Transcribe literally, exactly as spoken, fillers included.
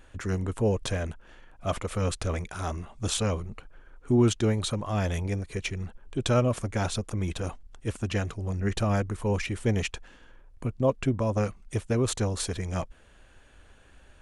bedroom before ten, after first telling Anne, the servant, who was doing some ironing in the kitchen, to turn off the gas at the meter if the gentleman retired before she finished, but not to bother if they were still sitting up.